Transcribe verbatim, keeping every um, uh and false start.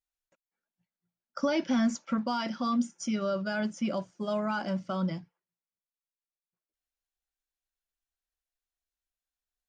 Claypans provide homes to a variety of flora and fauna.